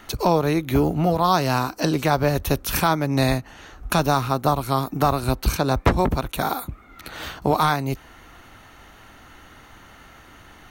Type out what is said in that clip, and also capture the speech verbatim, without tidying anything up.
أوريغ مورايا القابات خامنة قداها درغة درغة خلب هوبركا وآني